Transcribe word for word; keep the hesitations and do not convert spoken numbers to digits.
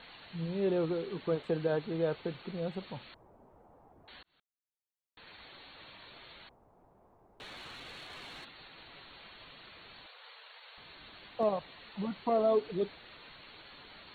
Ele, eu, eu conheci ele desde a época de criança, pô. Ó, vou te falar, vou,